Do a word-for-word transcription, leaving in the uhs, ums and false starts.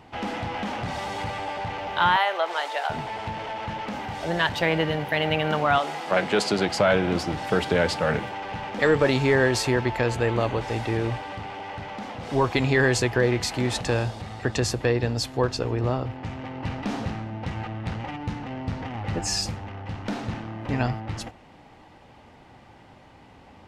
I love my job. I would not trade it in for anything in the world. I'm just as excited as the first day I started. Everybody here is here because they love what they do. Working here is a great excuse to participate in the sports that we love. It's, you know, it's